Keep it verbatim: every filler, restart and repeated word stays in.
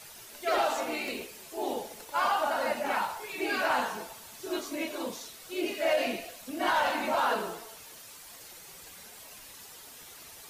Ποιος είναι που από τα παιδιά πηγάζουν στους θνητούς ήθελοι να επιβάλλουν.